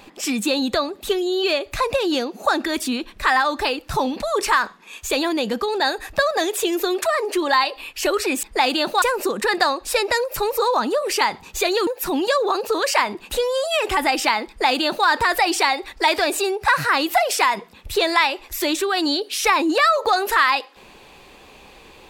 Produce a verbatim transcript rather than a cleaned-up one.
指尖一动，听音乐、看电影、换歌曲，卡拉 OK 同步唱，想要哪个功能都能轻松转出来。手指来电话向左转动，炫灯从左往右闪，向右从右往左闪，听音乐它在闪，来电话它在闪，来短信它还在闪，天籁随时为你闪耀光彩。